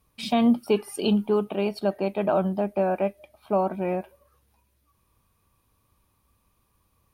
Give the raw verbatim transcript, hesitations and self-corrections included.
The patient sits in two trays located on the turret floor rear.